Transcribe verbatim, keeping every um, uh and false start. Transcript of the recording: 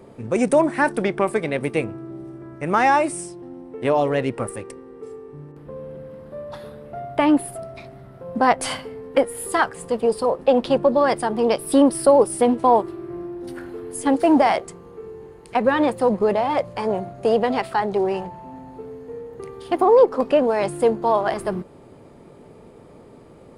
But you don't have to be perfect in everything. In my eyes, you're already perfect. Thanks. But it sucks to feel so incapable at something that seems so simple. Something that everyone is so good at and they even have fun doing. If only cooking were as simple as the